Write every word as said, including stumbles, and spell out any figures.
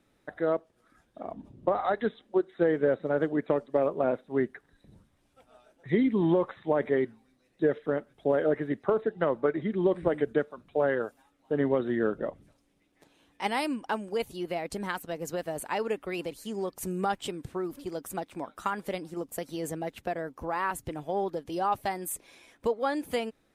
backup. Um, but I just would say this, and I think we talked about it last week. He looks like a different player. Like, is he perfect? No, but he looks like a different player than he was a year ago. And I'm I'm with you there. Tim Hasselbeck is with us. I would agree that he looks much improved. He looks much more confident. He looks like he has a much better grasp and hold of the offense. But one thing